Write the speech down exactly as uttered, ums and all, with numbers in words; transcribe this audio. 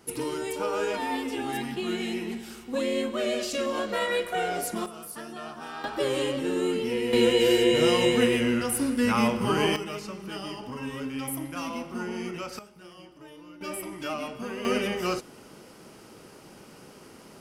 Good tidings we bring. We wish you a Merry Christmas and a Happy New Year. Now bring us some Now bring us some figgy pudding. Now bring us some figgy pudding. Now bring us